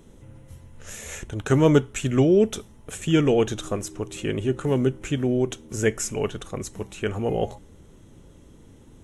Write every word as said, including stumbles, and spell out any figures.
Dann können wir mit Pilot vier Leute transportieren. Hier können wir mit Pilot sechs Leute transportieren. Haben wir aber auch